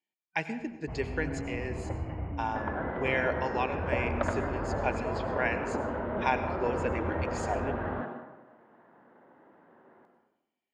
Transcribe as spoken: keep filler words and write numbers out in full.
I think that the difference is, um, where a lot of my siblings, cousins, friends had clothes that they were excited